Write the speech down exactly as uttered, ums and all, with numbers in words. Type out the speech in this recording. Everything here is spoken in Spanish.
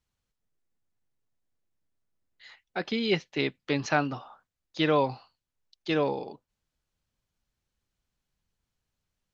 Aquí, este, pensando, quiero, quiero